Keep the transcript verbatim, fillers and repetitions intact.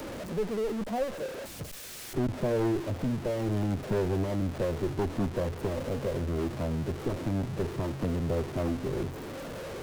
This is what you pay for. Also, I think Bayern needs to remind themselves that this is their threat at getting here and discussing the transfer window closes.